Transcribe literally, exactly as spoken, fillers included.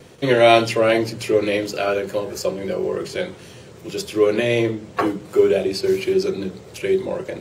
around trying to throw names out and come up with something that works, and we'll just throw a name, do GoDaddy searches and the trademark, and